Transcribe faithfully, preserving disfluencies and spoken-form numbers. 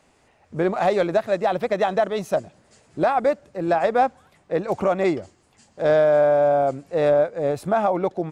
هي اللي داخله دي على فكره دي عندها أربعين سنه، لعبت اللاعبه الاوكرانيه آآ آآ اسمها اقول لكم